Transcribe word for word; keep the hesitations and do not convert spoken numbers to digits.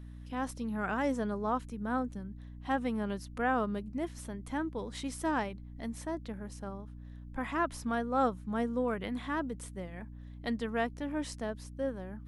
Casting her eyes on a lofty mountain, having on its brow a magnificent temple, she sighed, and said to herself, "Perhaps my love, my lord, inhabits there," and directed her steps thither.